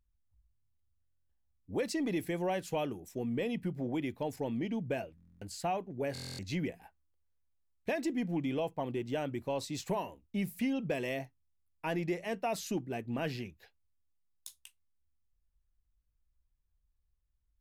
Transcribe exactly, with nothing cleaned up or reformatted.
Wetin be the favourite swallow for many people wey dey come from middle belt and southwest Nigeria? Plenty people dey love pounded yam because e strong, e fill belle, and e dey enter soup like magic.